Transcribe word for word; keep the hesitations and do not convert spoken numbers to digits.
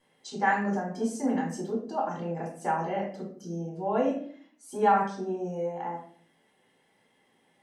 Ci tengo tantissimo innanzitutto a ringraziare tutti voi, sia chi è